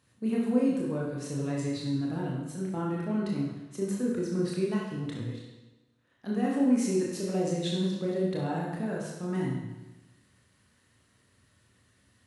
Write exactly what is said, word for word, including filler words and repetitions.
We have weighed the work of civilization in the balance and found it wanting, since hope is mostly lacking to it. And therefore we see that civilization has bred a dire curse for men.